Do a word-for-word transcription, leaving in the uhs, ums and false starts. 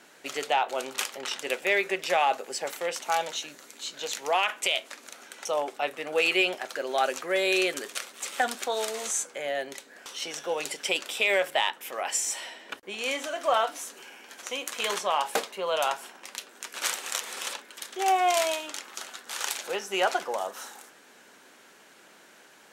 We did that one, and she did a very good job. It was her first time, and she, she just rocked it. So I've been waiting. I've got a lot of gray in the temples, and she's going to take care of that for us. These are the gloves. See, it peels off. Peel it off. Yay! Where's the other glove?